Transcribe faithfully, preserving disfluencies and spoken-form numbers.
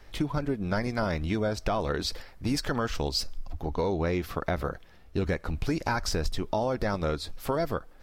two hundred ninety-nine U S dollars, these commercials will go away forever. You'll get complete access to all our downloads forever.